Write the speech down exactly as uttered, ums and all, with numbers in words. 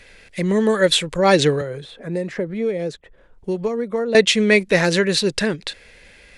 A murmur of surprise arose, and then Trabue asked, "Will Beauregard let you make the hazardous attempt?"